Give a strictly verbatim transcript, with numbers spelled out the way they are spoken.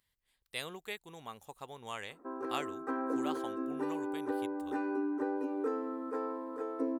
তেওঁলোকে কোনো মাংস খাব নোৱাৰে আৰু সুৰা সম্পূৰ্ণৰূপে নিষিদ্ধ।